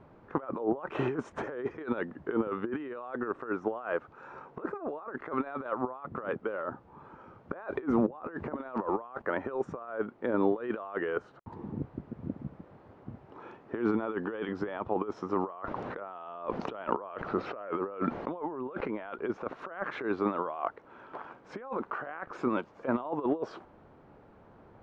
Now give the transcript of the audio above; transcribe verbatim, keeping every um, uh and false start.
about the luckiest day in a, in a videographer's life. Look at the water coming out of that rock right there. That is water coming out of a rock on a hillside in late August. Here's another great example. This is a rock, uh, giant rock to the side of the road. And what we're looking at is the fractures in the rock. See all the cracks and, the, and all the little